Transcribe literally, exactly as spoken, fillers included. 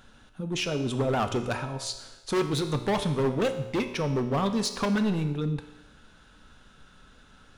I wish I was well out of the house, so it was at the bottom of a wet ditch on the wildest common in England.